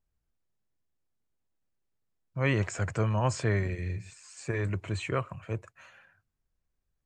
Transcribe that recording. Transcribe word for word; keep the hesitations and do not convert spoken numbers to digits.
Oui, exactement, c'est c'est le plus sûr, en fait.